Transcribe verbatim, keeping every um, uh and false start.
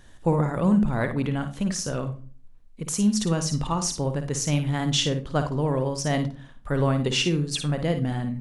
For our own part, we do not think so. It seems to us impossible that the same hand should pluck laurels and purloin the shoes from a dead man.